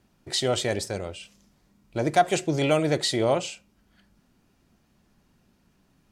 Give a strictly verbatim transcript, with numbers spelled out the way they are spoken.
δεξιός ή αριστερός. Δηλαδή κάποιος που δηλώνει δεξιός